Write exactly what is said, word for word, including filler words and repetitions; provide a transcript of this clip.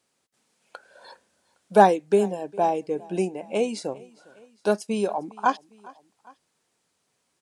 Wy binne by de Bline Ezel, dat wie om acht oere.